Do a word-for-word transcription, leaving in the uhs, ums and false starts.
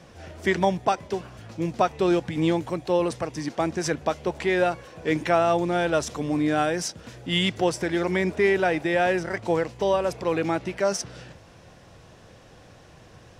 firma un pacto, un pacto de opinión con todos los participantes. El pacto queda en cada una de las comunidades y posteriormente la idea es recoger todas las problemáticas